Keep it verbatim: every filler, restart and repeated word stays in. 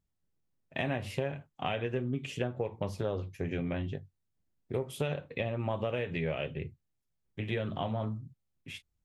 En aşağı ailede bir kişiden korkması lazım çocuğun bence. Yoksa yani madara ediyor aileyi. Biliyorsun aman işte